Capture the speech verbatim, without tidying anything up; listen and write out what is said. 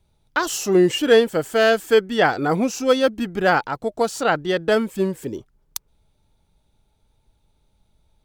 aso nhwiren fɛfɛɛfɛ bi a n'ahosuo yɛ bibire a akokɔ sradeɛ da mfimfini.